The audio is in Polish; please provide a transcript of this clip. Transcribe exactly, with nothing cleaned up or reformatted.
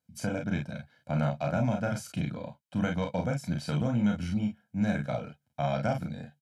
celebrytę, pana Adama Darskiego, którego obecny pseudonim brzmi Nergal, a dawny